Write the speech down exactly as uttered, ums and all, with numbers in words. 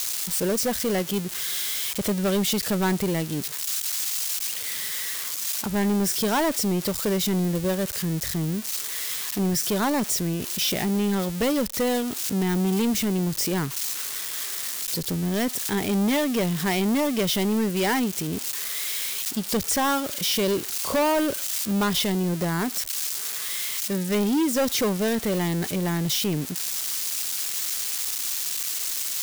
ולא הצלחתי להגיד את הדברים שהתכוונתי להגיד. אבל אני מזכירה לעצמי, תוך כדי שאני מדברת כאן איתכם, אני מזכירה לעצמי שאני הרבה יותר מהמילים שאני מוציאה. זאת אומרת, האנרגיה, האנרגיה שאני מביאה איתי, היא תוצר של כל מה שאני יודעת, והיא זאת שעוברת אל, אל האנשים.